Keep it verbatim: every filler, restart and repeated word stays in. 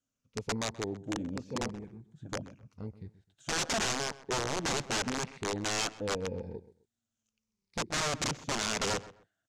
tutto sommato buonissimo, dirlo, dirlo. Anche sulla parola è una vera e propria scena eh, che può impressionare